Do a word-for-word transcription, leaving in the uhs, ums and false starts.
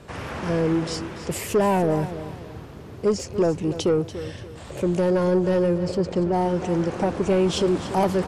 and the flower is lovely too. From then on, then I was just involved in the propagation of it